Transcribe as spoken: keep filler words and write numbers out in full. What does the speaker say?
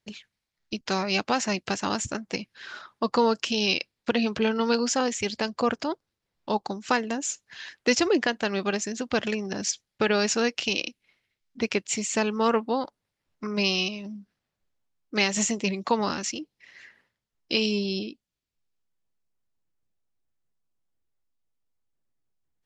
Y todavía pasa y pasa bastante. O como que, por ejemplo, no me gusta vestir tan corto o con faldas. De hecho, me encantan, me parecen súper lindas, pero eso de que, de que exista el morbo me, me hace sentir incómoda, ¿sí? Y